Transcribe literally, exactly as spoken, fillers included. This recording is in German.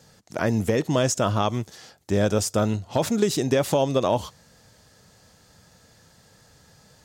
einen Weltmeister haben, der das dann hoffentlich in der Form dann auch